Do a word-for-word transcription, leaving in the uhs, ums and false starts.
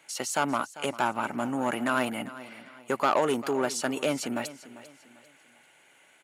Se sama epävarma nuori nainen, joka olin tullessani ensimmäistä.